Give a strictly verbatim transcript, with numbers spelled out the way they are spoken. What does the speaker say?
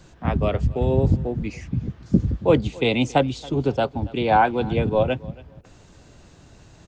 Agora ficou, ficou o bicho. Pô, diferença absurda, tá? Comprei água ali agora.